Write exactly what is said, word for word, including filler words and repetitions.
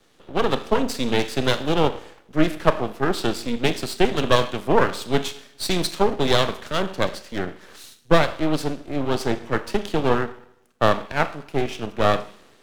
one of the points he makes in that little brief couple of verses, he makes a statement about divorce, which seems totally out of context here. But it was, an, it was a particular um, application of God